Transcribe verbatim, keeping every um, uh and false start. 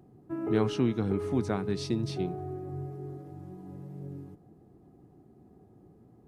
描述一个很复杂的心情。